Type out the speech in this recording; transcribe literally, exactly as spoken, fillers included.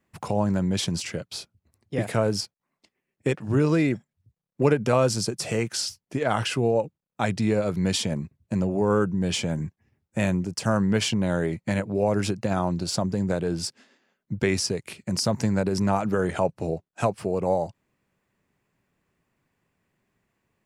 calling them missions trips. Yeah. Because it really, what it does is it takes the actual idea of mission and the word mission and the term missionary, and it waters it down to something that is basic and something that is not very helpful, helpful at all.